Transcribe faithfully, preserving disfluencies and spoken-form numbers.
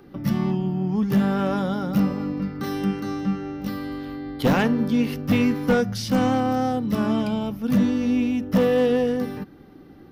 πουλιά κι άγγιχτη θα ξαναβρείτε